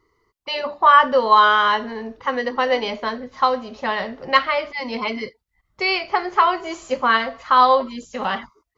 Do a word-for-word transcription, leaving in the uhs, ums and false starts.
对花朵啊，嗯，他们的画在脸上是超级漂亮，男孩子女孩子，对他们超级喜欢，超级喜欢。